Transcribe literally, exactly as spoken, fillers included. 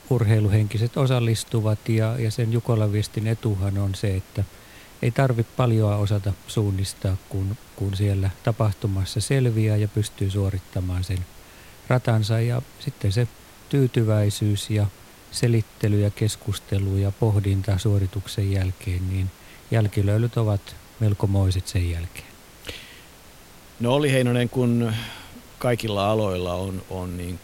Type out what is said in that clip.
urheiluhenkiset osallistuvat ja, ja sen Jukolan viestin etuhan on se, että ei tarvitse paljoa osata suunnistaa, kun, kun siellä tapahtumassa selviää ja pystyy suorittamaan sen ratansa. Ja sitten se tyytyväisyys ja selittely ja keskustelu ja pohdinta suorituksen jälkeen, niin jälkilöylyt ovat melkomoiset sen jälkeen. No Olli Heinonen, kun kaikilla aloilla on, on niin